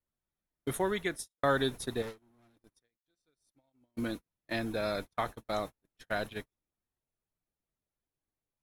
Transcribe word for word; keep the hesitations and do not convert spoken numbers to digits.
Before we get started today, we wanted to take just a small moment and uh, talk about the tragic